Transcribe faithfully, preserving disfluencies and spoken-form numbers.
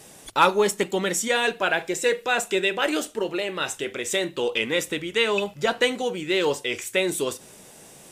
Hago este comercial para que sepas que de varios problemas que presento en este video, ya tengo videos extensos